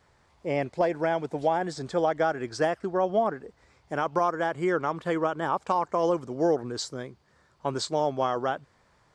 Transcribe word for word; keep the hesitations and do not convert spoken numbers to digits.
and played around with the windings until I got it exactly where I wanted it. And I brought it out here, and I'm going to tell you right now, I've talked all over the world on this thing, on this lawn wire right